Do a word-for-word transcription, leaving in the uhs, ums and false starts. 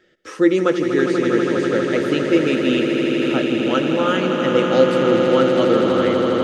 Pretty much a Gears similar to the script. I think they maybe cut one line and they altered one other line.